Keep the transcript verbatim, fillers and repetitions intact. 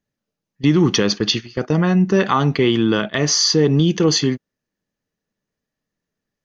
Riduce specificatamente anche il S-nitrosilcilosi.